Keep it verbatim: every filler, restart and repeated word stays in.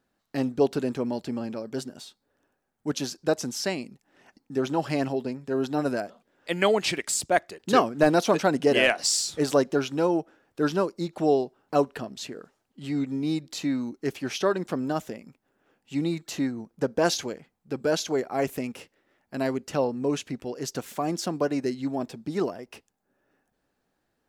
and built it into a multi-million dollar business, which is, that's insane. There was no hand-holding. There was none of that. And no one should expect it. Too. No, and that's what I'm trying to get yes. at. Is like there's no there's no equal outcomes here. You need to, if you're starting from nothing, you need to, the best way, the best way I think, and I would tell most people, is to find somebody that you want to be like